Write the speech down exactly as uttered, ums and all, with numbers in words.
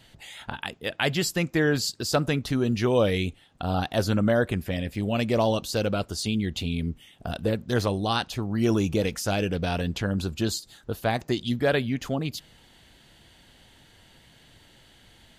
I, I just think there's something to enjoy uh, as an American fan. If you want to get all upset about the senior team, uh, there, there's a lot to really get excited about in terms of just the fact that you've got a U twenty